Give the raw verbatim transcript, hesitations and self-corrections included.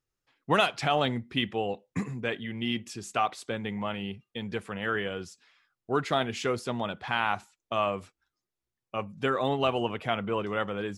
we're not telling people that you need to stop spending money in different areas. We're trying to show someone a path of, of their own level of accountability, whatever that is,